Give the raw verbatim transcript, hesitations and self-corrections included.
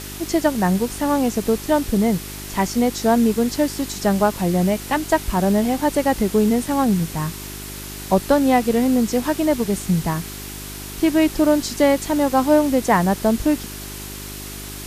구체적 난국 상황에서도 트럼프는 자신의 주한미군 철수 주장과 관련해 깜짝 발언을 해 화제가 되고 있는 상황입니다. 어떤 이야기를 했는지 확인해 보겠습니다. 티비 토론 취재에 참여가 허용되지 않았던 풀